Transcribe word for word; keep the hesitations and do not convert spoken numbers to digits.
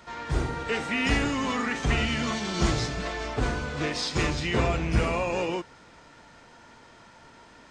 If you refuse, this is your no.